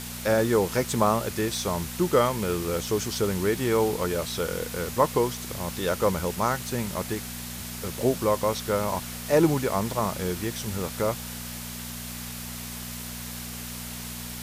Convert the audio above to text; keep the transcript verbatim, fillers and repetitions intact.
er jo rigtig meget af det, som du gør med Social Selling Radio og jeres øh, blogpost, og det jeg gør med Help Marketing, og det øh, ProBlog også gør, og alle mulige andre øh, virksomheder gør.